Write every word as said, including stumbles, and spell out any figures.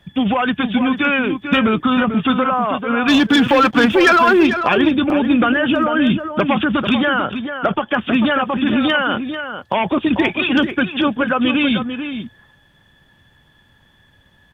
pouvoir aller faire sur nous, que la bouffe de là, il est plus fort le pays, il y a l'ori, allez, des mondes dans la neige, l'ori, n'a pas fait rien, n'a pas cassé rien, n'a pas fait rien, encore s'il était irrespectueux auprès de la mairie.